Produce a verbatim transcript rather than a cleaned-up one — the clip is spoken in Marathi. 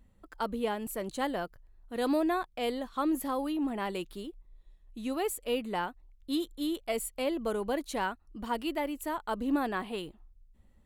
अभियान संचालक रमोना एल हमझाऊई म्हणाले की, यूएसएडला ईईएसएल बरोबरच्या भागीदारीचा अभिमान आहे.